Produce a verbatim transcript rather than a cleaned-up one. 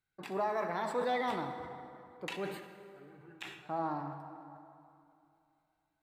तो पूरा अगर घास हो जाएगा ना तो कुछ हाँ